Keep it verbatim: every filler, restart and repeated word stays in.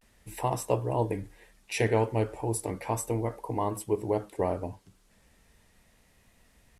Faster browsing, check out my post on custom web commands with WebDriver.